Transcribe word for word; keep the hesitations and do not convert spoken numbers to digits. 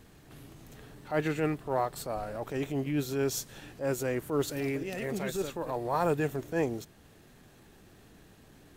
Hydrogen peroxide. Okay, you can use this as a first aid. Yeah, you can use this for a lot of different things.